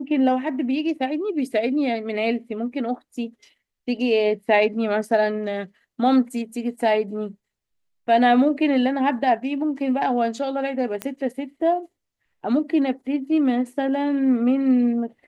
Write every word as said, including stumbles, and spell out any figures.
ممكن لو حد بيجي يساعدني بيساعدني يعني من عيلتي، ممكن اختي تيجي تساعدني مثلا، مامتي تيجي تساعدني. فانا ممكن اللي انا هبدأ بيه ممكن بقى هو ان شاء الله العيد هيبقى ستة ستة. ممكن ابتدي مثلا من